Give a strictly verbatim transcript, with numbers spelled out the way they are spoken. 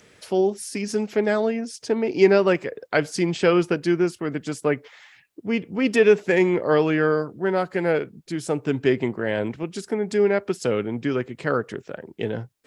full season finales to me. You know, like I've seen shows that do this where they're just like, we we did a thing earlier, we're not gonna do something big and grand, we're just gonna do an episode and do like a character thing, you know.